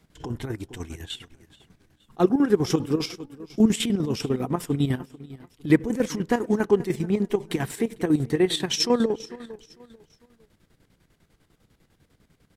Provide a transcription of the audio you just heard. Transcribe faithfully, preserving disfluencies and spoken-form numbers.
contradictorias. A algunos de vosotros, un sínodo sobre la Amazonía le puede resultar un acontecimiento que afecta o interesa solo